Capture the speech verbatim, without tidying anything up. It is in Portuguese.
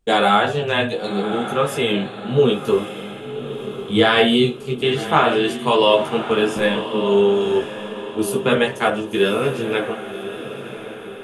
garagem, né? Lucram assim, muito. E aí, o que, que eles fazem? Eles colocam, por exemplo, os supermercados grandes, né?